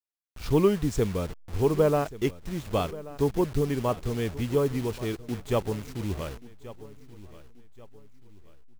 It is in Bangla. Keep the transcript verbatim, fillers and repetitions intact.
ষোলই ডিসেম্বর ভোরবেলা একত্রিশ বার তোপধ্বনির মাধ্যমে বিজয় দিবসের উদযাপন শুরু হয়।